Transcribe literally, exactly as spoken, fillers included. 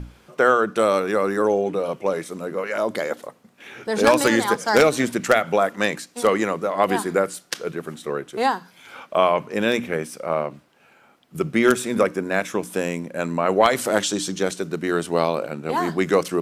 They're at uh, you know, your old uh, place, and they go, yeah, okay. There's they, no also used now, to, they also used to trap black minks. Yeah. So, you know, obviously yeah. that's a different story, too. Yeah. Uh, in any case, um, the beer seemed like the natural thing, and my wife actually suggested the beer as well, and uh, yeah. we, we go through